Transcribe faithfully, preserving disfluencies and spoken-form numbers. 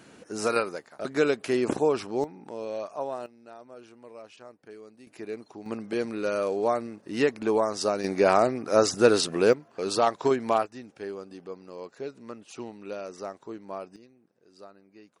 زەرەر دەکات. گەلێک کەیفخۆش بووم ئەوان نامەژم ڕاشان پەیوەندی کردن و من بێم لە وان یەک لە وان زانینگەهان ئەس دەرس بڵێم. زانکۆی ماردین پەیوەندی بە منەوە کرد. من چووم لە زانکۆی ماردین زانینگەی